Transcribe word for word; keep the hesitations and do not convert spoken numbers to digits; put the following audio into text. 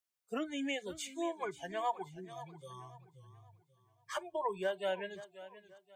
그런 의미에서 지금을 반영하고 있는 거 아닌가. 함부로 이야기하면은